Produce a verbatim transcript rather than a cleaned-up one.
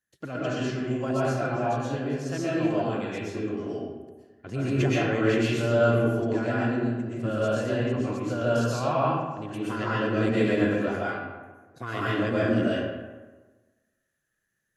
But I just realized that I was semi-final against Liverpool. I think it was Jack Grealish's third or fourth game in the first team, probably third start, and he was kind of maybe over that climbing Wembley.